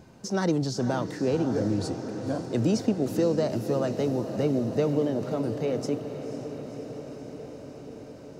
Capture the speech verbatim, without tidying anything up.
It's not even just about creating the music. Yeah. If these people feel that and feel like they will, they will, they're willing to come and pay a ticket,